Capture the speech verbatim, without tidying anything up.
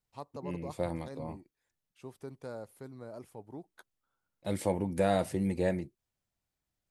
حتى برضه امم احمد فاهمك اه. حلمي. شفت انت فيلم الف مبروك؟ الف مبروك ده فيلم جامد.